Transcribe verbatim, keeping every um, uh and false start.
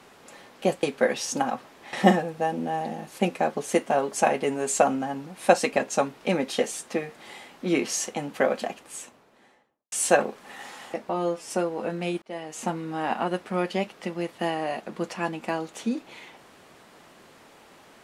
get papers now. Then uh, I think I will sit outside in the sun and fussy cut some images to use in projects. So I also made uh, some uh, other project with uh, botanical tea.